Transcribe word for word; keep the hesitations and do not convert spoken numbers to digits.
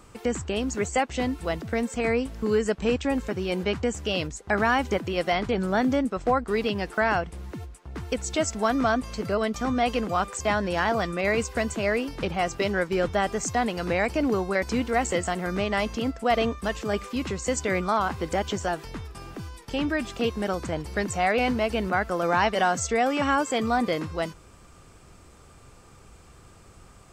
Invictus Games reception, when Prince Harry, who is a patron for the Invictus Games, arrived at the event in London before greeting a crowd. It's just one month to go until Meghan walks down the aisle and marries Prince Harry. It has been revealed that the stunning American will wear two dresses on her May nineteenth wedding, much like future sister-in-law, the Duchess of Cambridge Kate Middleton. Prince Harry and Meghan Markle arrive at Australia House in London, when